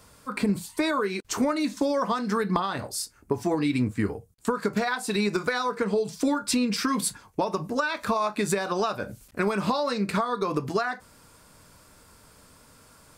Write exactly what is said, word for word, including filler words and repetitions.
can ferry twenty-four hundred miles before needing fuel. For capacity, the Valor can hold fourteen troops, while the Black Hawk is at eleven. And when hauling cargo, the Black